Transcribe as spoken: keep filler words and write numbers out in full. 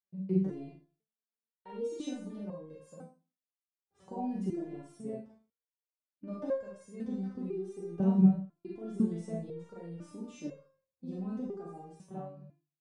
Дмитрий, они сейчас были на улице. В комнате горел свет. Но так как свет у них появился недавно и пользовались они в крайних случаях, ему это показалось странным.